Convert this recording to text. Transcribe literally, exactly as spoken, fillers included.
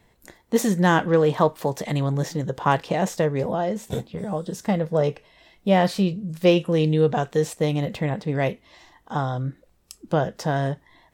This is not really helpful to anyone listening to the podcast. I realize that you're all just kind of like, yeah, she vaguely knew about this thing and it turned out to be right. Um, but uh,